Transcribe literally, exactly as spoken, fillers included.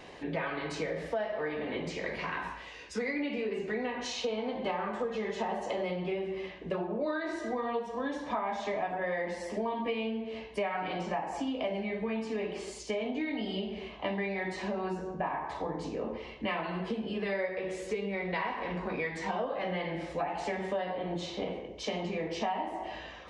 down into your foot or even into your calf. So what you're gonna do is bring that chin down towards your chest and then give the worst world's worst posture ever, slumping down into that seat, and then you're going to extend your knee and bring your toes back towards you. Now you can either extend your neck and point your toe and then flex your foot and chin, chin to your chest,